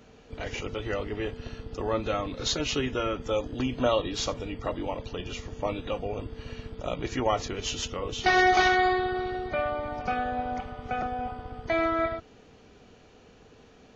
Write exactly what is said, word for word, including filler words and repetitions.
actually, but here I'll give you the rundown. Essentially, the, the lead melody is something you probably want to play just for fun to double, and um, if you want to, it just goes.